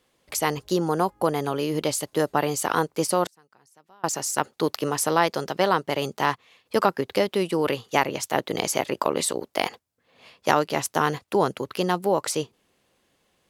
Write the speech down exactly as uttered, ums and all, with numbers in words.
Kimmo Nokkonen oli yhdessä työparinsa Antti Sorsan kanssa Vaasassa tutkimassa laitonta velanperintää, joka kytkeytyy juuri järjestäytyneeseen rikollisuuteen. Ja oikeastaan tuon tutkinnan vuoksi